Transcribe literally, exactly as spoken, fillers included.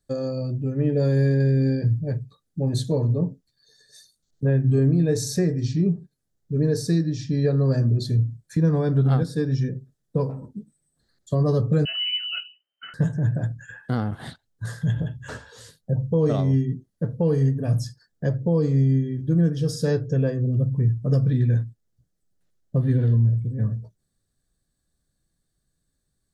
eh, duemila, e- ecco, mo mi scordo, nel duemilasedici, duemilasedici a novembre, sì, fine novembre Ah, duemilasedici, no, sono andato a prendere. ah, E bravo. poi, e poi, grazie. E poi il duemiladiciassette lei è venuta qui, ad aprile, a vivere con me, praticamente.